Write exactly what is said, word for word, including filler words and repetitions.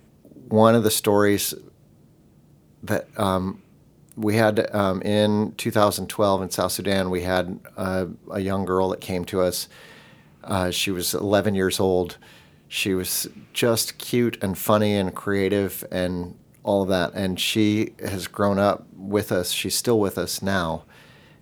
one of the stories that um, we had um, in two thousand twelve in South Sudan, we had uh, a young girl that came to us. Uh, she was eleven years old. She was just cute and funny and creative and all of that. And she has grown up with us. She's still with us now.